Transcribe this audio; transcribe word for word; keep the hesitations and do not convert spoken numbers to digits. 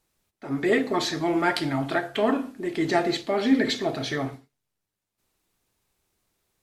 També qualsevol màquina o tractor de què ja disposi l'explotació.